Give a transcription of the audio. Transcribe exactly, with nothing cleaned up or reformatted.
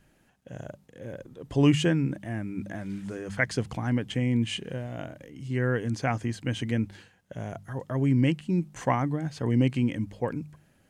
uh, uh, pollution and, and the effects of climate change uh, here in Southeast Michigan, uh, are, are we making progress? Are we making important